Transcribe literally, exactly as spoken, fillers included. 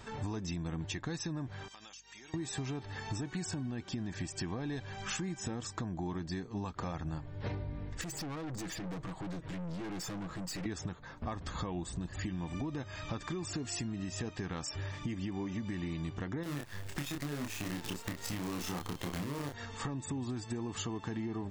Владимиром Чекасиным, а наш первый сюжет записан на кинофестивале в швейцарском городе Локарно. Фестиваль, где всегда проходят премьеры самых интересных артхаусных фильмов года, открылся в семидесятый раз, и в его юбилейной программе впечатляющая ретроспектива Жака Турнера, француза, сделавшего карьеру в